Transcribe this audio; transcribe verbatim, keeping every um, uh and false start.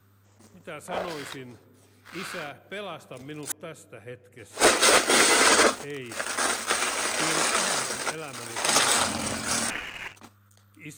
Mitä sanoisin? Isä, pelasta minut tästä hetkestä. Ei. Elämäni.